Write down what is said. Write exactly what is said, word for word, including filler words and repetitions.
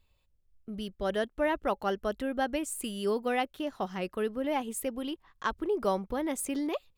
বিপদত পৰা প্ৰকল্পটোৰ বাবে চি ই অ' গৰাকীয়ে সহায় কৰিবলৈ আহিছে বুলি আপুনি গম পোৱা নাছিলনে?